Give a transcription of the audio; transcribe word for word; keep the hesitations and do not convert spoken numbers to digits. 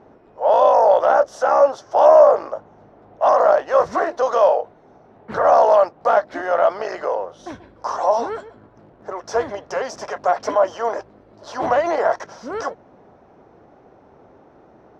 Oh, that sounds fun! Alright, you're free to go. Crawl on back to your amigos. Crawl? It'll take me days to get back to my unit. You maniac! You...